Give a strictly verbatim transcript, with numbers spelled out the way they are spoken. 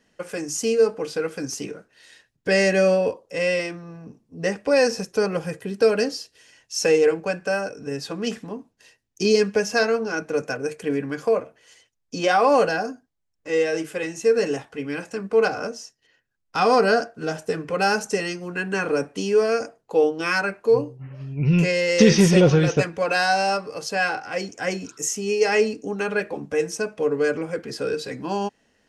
ofensiva por ser ofensiva. Pero em, después estos, los escritores se dieron cuenta de eso mismo y empezaron a tratar de escribir mejor. Y ahora, eh, a diferencia de las primeras temporadas, ahora las temporadas tienen una narrativa con arco Ujú. Sí, que sí, sí, los he según la visto. temporada, o sea, hay, hay, sí hay una recompensa por ver los episodios en orden